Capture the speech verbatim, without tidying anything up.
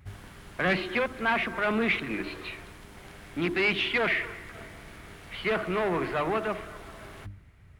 Растет наша промышленность. Не перечтешь всех новых заводов,